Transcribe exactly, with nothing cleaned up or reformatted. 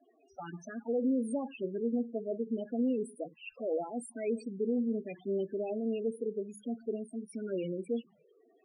Wsparcia, ale nie zawsze z różnych powodów ma to miejsce. Szkoła staje się drugim takim naturalnym jego środowiskiem, w którym funkcjonuje. Przecież